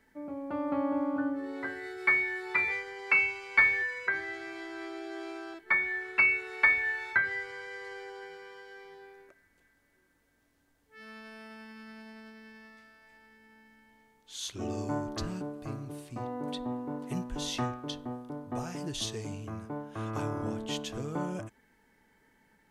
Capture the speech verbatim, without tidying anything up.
Slow tapping feet in pursuit by the Seine, I watched her